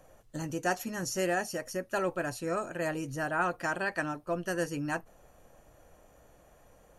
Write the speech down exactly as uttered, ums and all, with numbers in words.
L'entitat financera, si accepta l'operació, realitzarà el càrrec en el compte designat